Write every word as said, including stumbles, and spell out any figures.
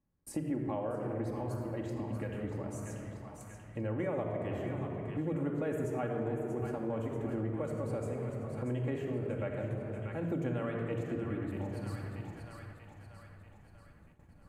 C P U power in response to H T T P GET requests. In a real application, we would replace this idle loop with some logic to do request processing, communication with the backend, and to generate H T T P responses.